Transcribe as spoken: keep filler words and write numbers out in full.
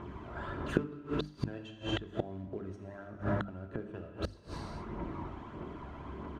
Phillips merged to form what is now ConocoPhillips.